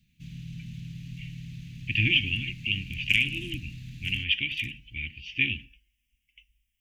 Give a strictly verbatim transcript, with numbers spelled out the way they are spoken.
It hús wei klonk of straalde lampen, mar nei in skoftsje waard it stil.